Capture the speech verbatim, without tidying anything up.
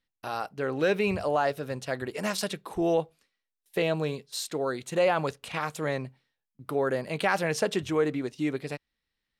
Uh, they're living a life of integrity and have such a cool family story. Today, I'm with Catherine Gordon. And Catherine, it's such a joy to be with you because I